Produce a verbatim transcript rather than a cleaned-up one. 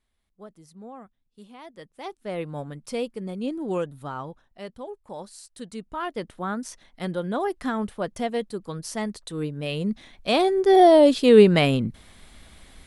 What is more, he had at that very moment taken an inward vow at all costs to depart at once, and on no account whatever to consent to remain, and uh, he remained.